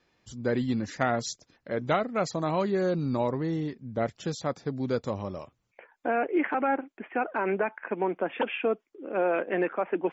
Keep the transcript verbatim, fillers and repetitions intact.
در این نشست در رسانه‌های نروژ در چه سطح بوده تا حالا؟ این خبر بسیار اندک منتشر شد. انعکاس